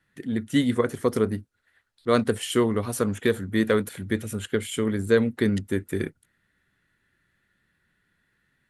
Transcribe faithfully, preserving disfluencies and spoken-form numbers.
اللي بتيجي في وقت الفترة دي. لو انت في الشغل وحصل مشكلة في البيت، او انت في البيت حصل مشكلة في الشغل، ازاي ممكن ت... ت...